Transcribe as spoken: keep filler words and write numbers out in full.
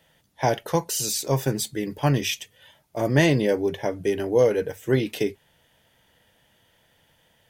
Had Cox's offence been punished, Armenia would have been awarded a free kick.